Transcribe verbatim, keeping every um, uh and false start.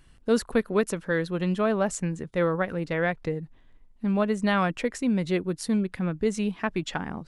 Those quick wits of hers would enjoy lessons if they were rightly directed, and what is now a tricksy midget would soon become a busy, happy child.